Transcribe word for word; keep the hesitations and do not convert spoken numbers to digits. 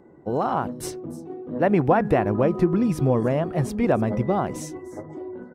A lot. Let me wipe that away to release more RAM and speed up my device.